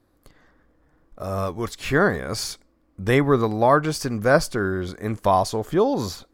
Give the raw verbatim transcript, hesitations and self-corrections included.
Uh, what's curious, they were the largest investors in fossil fuels